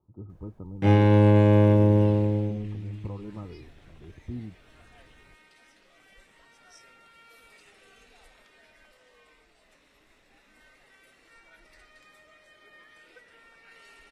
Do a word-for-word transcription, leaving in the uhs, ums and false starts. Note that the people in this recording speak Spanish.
que supuestamente un problema de, de espíritu.